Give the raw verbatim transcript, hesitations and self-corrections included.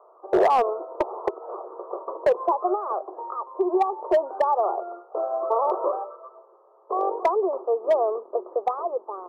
Yum! So check them out at P B S kids dot org. Funding for Zoom is provided by